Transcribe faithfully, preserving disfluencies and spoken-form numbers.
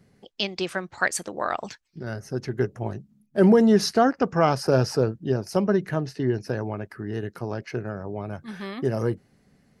in different parts of the world. That's such a good point. And when you start the process of, you know, somebody comes to you and say, I want to create a collection, or I want to, mm-hmm. you know,